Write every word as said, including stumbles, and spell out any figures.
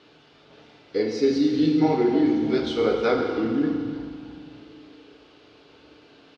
Elle saisit vivement le livre ouvert sur la table et lut.